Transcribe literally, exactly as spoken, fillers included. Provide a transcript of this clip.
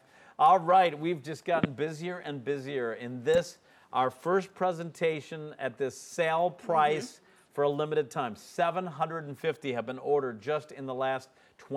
All right, we've just gotten busier and busier. In this, our first presentation at this sale price mm-hmm. for a limited time, seven hundred fifty have been ordered just in the last